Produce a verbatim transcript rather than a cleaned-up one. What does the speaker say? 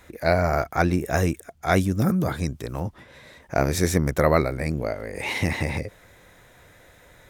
a, ali, a, ayudando a gente, ¿no? A veces se me traba la lengua, güey.